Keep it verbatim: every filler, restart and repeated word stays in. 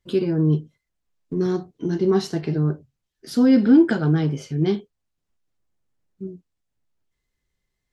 きるようにな、なりましたけど、そういう文化がないですよね。うん